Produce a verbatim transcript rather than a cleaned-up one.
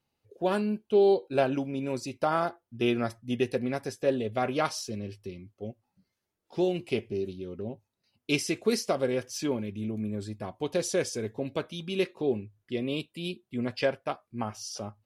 quanto la luminosità di, una, di determinate stelle variasse nel tempo, con che periodo, e se questa variazione di luminosità potesse essere compatibile con pianeti di una certa massa.